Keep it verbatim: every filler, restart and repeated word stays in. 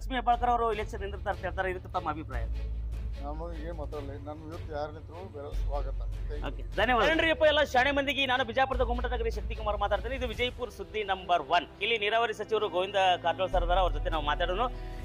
ಲಕ್ಷ್ಮೀ ಹೆಬ್ಬಾಳ್ಕರ್ ಅವರು ಇಲೆಕ್ಷನ್ ನಿಂದಿರ್ತಾರೆ ಅಂತ ಹೇಳ್ತಾರೆ, ಇದಕ್ಕೆ ತಮ್ಮ ಅಭಿಪ್ರಾಯ? ನಮಗೆ ಮಾತಾಡಲಿ, ನನ್ನ ಇವತ್ತು ಯಾರು ನಿಂತರು ಸ್ವಾಗತ. ಧನ್ಯವಾದ. ಎಲ್ಲ ಶಾಣೆ ಮಂದಿಗೆ ನಾನು ಬಿಜಾಪುರದ ಗುಮ್ಮಟನಗರಿ ಶಕ್ತಿಕುಮಾರ್ ಮಾತಾಡ್ತೀನಿ. ಇದು ವಿಜಯಪುರ ಸುದ್ದಿ ನಂಬರ್ ಒನ್. ಇಲ್ಲಿ ನೀರಾವರಿ ಸಚಿವರು ಗೋವಿಂದ ಕಾರಜೋಳ ಸರ್ ಅದಾರ, ಅವ್ರ ಜೊತೆ ನಾವು ಮಾತಾಡೋಣ.